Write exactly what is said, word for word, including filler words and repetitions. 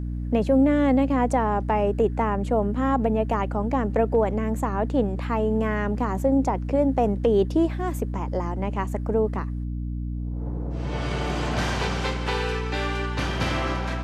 ในช่วงหน้านะคะจะไปติดตามชมภาพบรรยากาศของการประกวดนางสาวถิ่นไทยงามค่ะซึ่งจัดขึ้นเป็นปีที่ห้าสิบแปดแล้วนะคะสักครู่ค่ะ